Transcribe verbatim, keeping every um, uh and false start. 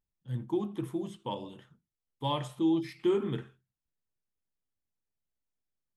Ein guter Fußballer. Warst du Stürmer?